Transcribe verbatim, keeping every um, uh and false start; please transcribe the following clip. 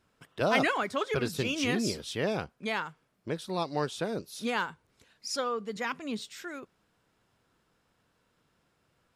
Up, I know. I told you it was genius. Genius. Yeah. Yeah. Makes a lot more sense. Yeah. So the Japanese troop